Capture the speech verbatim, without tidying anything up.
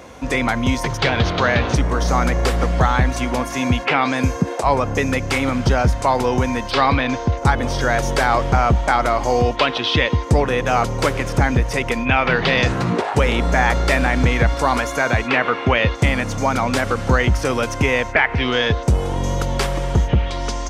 Day my music's gonna spread, supersonic with the rhymes, you won't see me coming. All up in the game, I'm just following the drumming. I've been stressed out about a whole bunch of shit. Rolled it up quick, it's time to take another hit. Way back then I made a promise that I'd never quit, and it's one I'll never break, so let's get back to it.